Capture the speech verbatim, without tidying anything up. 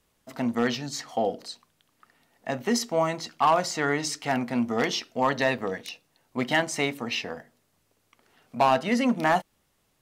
convergence holds. At this point, our series can converge or diverge. We can't say for sure. But using math